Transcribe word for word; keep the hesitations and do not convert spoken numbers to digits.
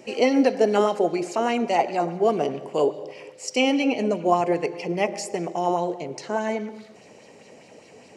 At the end of the novel, we find that young woman, quote, standing in the water that connects them all in time